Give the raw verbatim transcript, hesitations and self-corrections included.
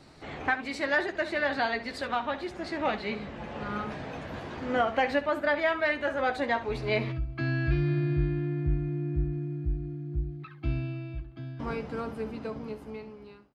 Tam gdzie się leży, to się leży, ale gdzie trzeba chodzić, to się chodzi. No, no także pozdrawiamy i do zobaczenia później. Moi drodzy, widok niezmiennie.